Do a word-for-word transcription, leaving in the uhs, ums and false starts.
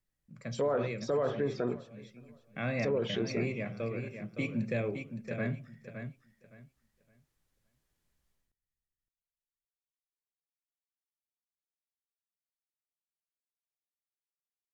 ما كانش صغير، سبعة وعشرين سنة. اه يعني كان سبعة وعشرين سنة. كبير يعتبر في البيك بتاعه. تمام تمام.